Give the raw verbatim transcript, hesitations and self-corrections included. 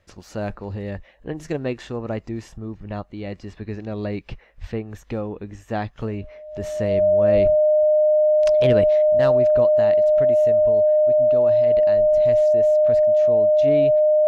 little circle here, and I'm just going to make sure that I do smoothen out the edges, because in a lake things go exactly the same way. Anyway, now we've got that, it's pretty simple. We can go ahead and test this, press control G,